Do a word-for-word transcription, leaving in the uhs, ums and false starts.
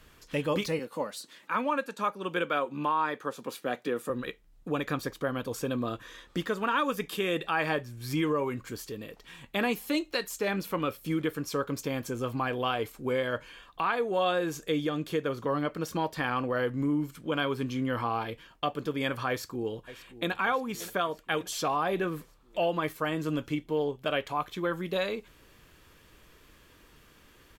They go Be- take a course. I wanted to talk a little bit about my personal perspective from when it comes to experimental cinema, because when I was a kid, I had zero interest in it. And I think that stems from a few different circumstances of my life where I was a young kid that was growing up in a small town where I moved when I was in junior high up until the end of high school. High school. And I always felt outside of all my friends and the people that I talked to every day.